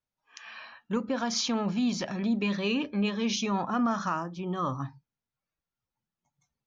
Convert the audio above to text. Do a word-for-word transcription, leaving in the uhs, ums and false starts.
L'opération vise à libérer les régions Amhara du Nord.